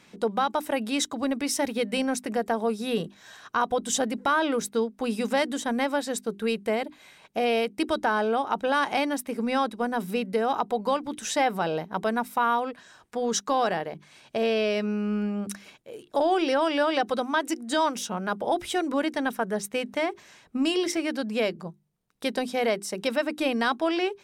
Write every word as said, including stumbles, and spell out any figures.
τον Πάπα Φραγκίσκο που είναι επίσης Αργεντίνος στην καταγωγή, από τους αντιπάλους του που η Γιουβέντους ανέβασε στο Twitter, ε, τίποτα άλλο, απλά ένα στιγμιότυπο, ένα βίντεο από γκολ που τους έβαλε, από ένα φάουλ που σκόραρε. Ε, όλοι, όλοι, όλοι, από τον Magic Johnson, από όποιον μπορείτε να φανταστείτε, μίλησε για τον Diego και τον χαιρέτησε. Και βέβαια και η Νάπολη